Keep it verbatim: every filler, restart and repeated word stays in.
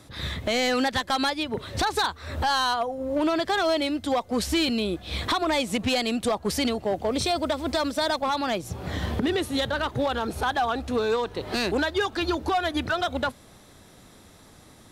Eh, unataka majibu. Sasa uh, unaonekana wewe ni mtu wa kusini. Harmonize pia ni mtu wa kusini huko huko. Ulishaye kutafuta msaada kwa Harmonize? Mimi sijataka kuwa na msaada wa mtu yoyote. Mm. Unajua ukija uko unajipanga kutafuta